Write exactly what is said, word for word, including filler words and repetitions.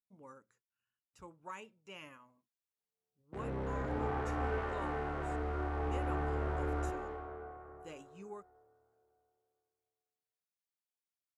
homework to write down what are your two goals, minimum of two, that you are